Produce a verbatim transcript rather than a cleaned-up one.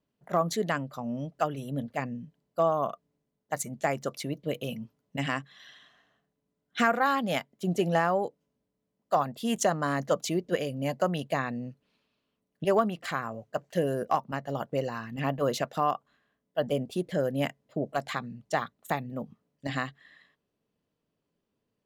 ร้องชื่อดังของเกาหลีเหมือนกันก็ตัดสินใจจบชีวิตตัวเองนะคะฮาร่าเนี่ยจริงๆแล้วก่อนที่จะมาจบชีวิตตัวเองเนี่ยก็มีการเรียกว่ามีข่าวกับเธอออกมาตลอดเวลานะคะโดยเฉพาะประเด็นที่เธอเนี่ยถูกกระทำจากแฟนหนุ่มนะคะ